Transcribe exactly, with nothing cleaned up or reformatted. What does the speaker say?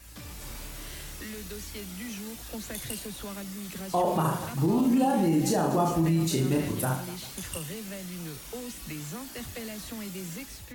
Le dossier du jour consacré ce soir à l'immigration. Ọma bụ nri a na-eji agwa pụrụ iche mepụta. Les chiffres révèlent une hausse des interpellations et des expulsions.